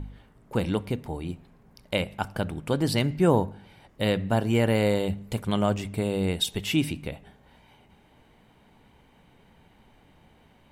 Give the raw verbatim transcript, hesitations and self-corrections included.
quello che poi è accaduto. Ad esempio, eh, barriere tecnologiche specifiche.